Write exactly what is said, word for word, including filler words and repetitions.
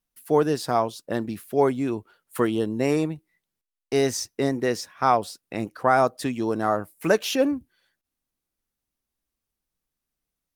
for this house and before you, for your name is in this house, and cry out to you in our affliction